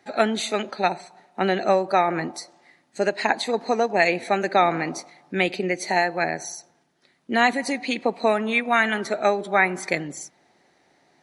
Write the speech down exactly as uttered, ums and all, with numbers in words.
unshrunk cloth on an old garment, for the patch will pull away from the garment, making the tear worse. Neither do people pour new wine onto old wineskins.